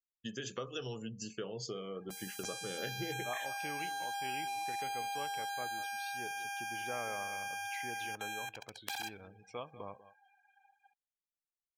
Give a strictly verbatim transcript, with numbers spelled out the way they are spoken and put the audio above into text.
J'ai pas vraiment vu de différence euh, depuis que je fais ça. Mais... bah, en théorie, en théorie, pour quelqu'un comme toi qui a pas de soucis, qui, qui est déjà euh, habitué à gérer la viande, qui a pas de soucis euh, avec ça, bah